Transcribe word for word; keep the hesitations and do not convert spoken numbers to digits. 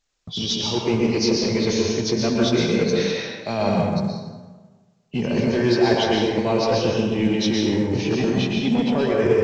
I'm just hoping it's a, it's a, it's a numbers game. Um, you know, I think there is actually a lot of stuff you can do to, if you're more targeted,